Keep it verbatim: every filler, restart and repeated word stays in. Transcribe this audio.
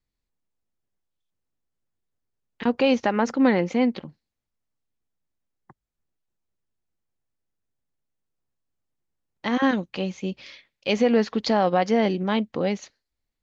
Ok, está más como en el centro. Ah, ok, sí. Ese lo he escuchado, Valle del Maipo es.